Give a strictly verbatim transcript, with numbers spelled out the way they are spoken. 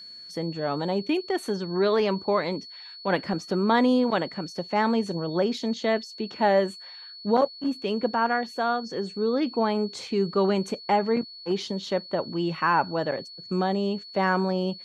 syndrome. And I think this is really important when it comes to money, when it comes to families and relationships, because what we think about ourselves is really going to go into every relationship that we have, whether it's with money, family,